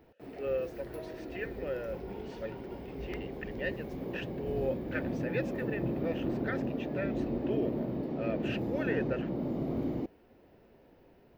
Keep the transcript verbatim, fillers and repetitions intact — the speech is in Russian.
Столкнулся с тем у своих детей и племянниц, что, как и в советское время, сказал, что сказки читаются дома. А в школе даже